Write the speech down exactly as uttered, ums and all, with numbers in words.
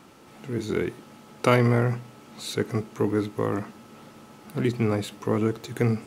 There is a timer, second progress bar, a little nice project. You can